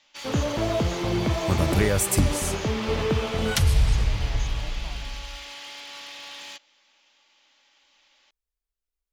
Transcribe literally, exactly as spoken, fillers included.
und Andreas Thies.